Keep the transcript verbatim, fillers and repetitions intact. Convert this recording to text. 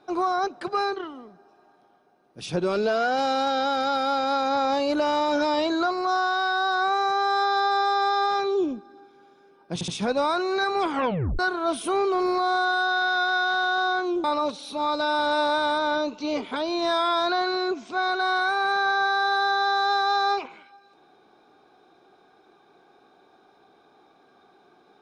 الله أكبر أشهد أن لا إله إلا الله أشهد أن محمدا رسول الله على الصلاة حي على الفلاح